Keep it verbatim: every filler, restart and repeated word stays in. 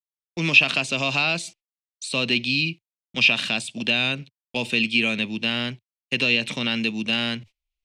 اون مشخصه ها هست: سادگی، مشخص بودن، غافلگیرانه بودن، هدایت کننده بودن،